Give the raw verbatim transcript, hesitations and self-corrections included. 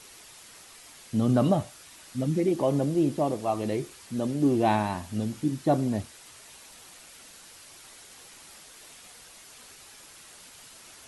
Nấu nấm à? Nấm thế thì có nấm gì cho được vào cái đấy? Nấm đùi gà, nấm kim châm này.